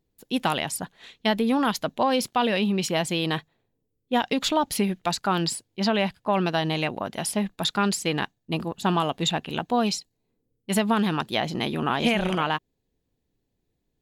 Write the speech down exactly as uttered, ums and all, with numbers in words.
Italiassa. Jäätiin junasta pois, paljon ihmisiä siinä. Ja yksi lapsi hyppäsi kans, ja se oli ehkä kolme- tai neljävuotias. Se hyppäsi kans siinä niin kuin samalla pysäkillä pois. Ja sen vanhemmat jäi sinne junaan. Ja juna